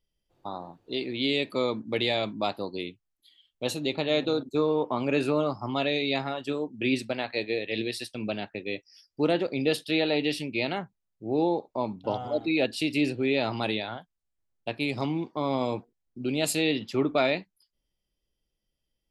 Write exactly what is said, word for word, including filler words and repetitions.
हाँ, ये ये एक बढ़िया बात हो गई। वैसे देखा जाए तो जो अंग्रेजों हमारे यहाँ जो ब्रिज बना के गए, रेलवे सिस्टम बना के गए, पूरा जो इंडस्ट्रियलाइजेशन किया ना, वो अ, बहुत हाँ ही अच्छी चीज हुई है हमारे यहाँ, ताकि हम अ, दुनिया से जुड़ पाए।